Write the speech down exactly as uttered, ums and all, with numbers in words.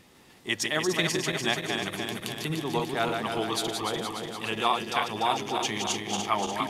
It's everything's interconnected, and if we can continue to look at it in a holistic way and adopt technological change to empower people